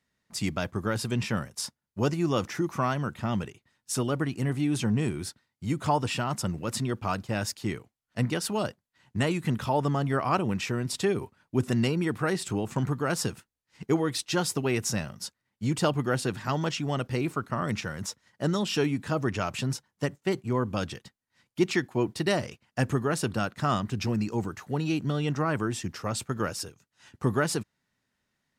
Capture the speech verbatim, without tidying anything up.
To you by Progressive Insurance. Whether you love true crime or comedy, celebrity interviews or news, you call the shots on what's in your podcast queue. And guess what? Now you can call them on your auto insurance too with the Name Your Price tool from Progressive. It works just the way it sounds. You tell Progressive how much you want to pay for car insurance, and they'll show you coverage options that fit your budget. Get your quote today at Progressive dot com to join the over twenty-eight million drivers who trust Progressive. Progressive.